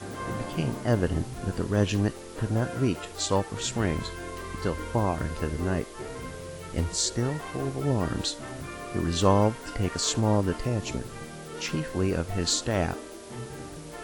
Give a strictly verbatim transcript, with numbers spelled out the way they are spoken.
It became evident that the regiment could not reach Sulphur Springs until far into the night, and still full of alarms, he resolved to take a small detachment, chiefly of his staff,